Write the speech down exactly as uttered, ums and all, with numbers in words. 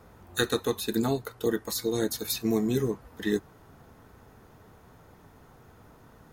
Это тот сигнал, который посылается всему миру при